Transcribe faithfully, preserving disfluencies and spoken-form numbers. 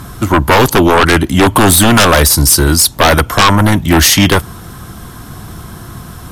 were both awarded Yokozuna licenses by the prominent Yoshida